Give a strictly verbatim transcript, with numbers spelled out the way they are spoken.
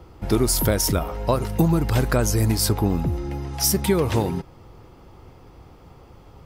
दुरुस्त फैसला और उम्र भर का ज़हनी सुकून। Secure home.